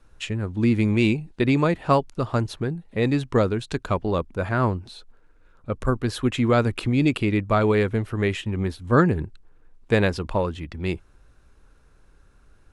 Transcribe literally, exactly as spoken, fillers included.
of leaving me that he might help the huntsman and his brothers to couple up the hounds, a purpose which he rather communicated by way of information to Miss Vernon than as apology to me.